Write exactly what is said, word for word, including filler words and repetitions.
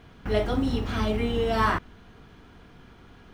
แล้วก็มีพายเรือ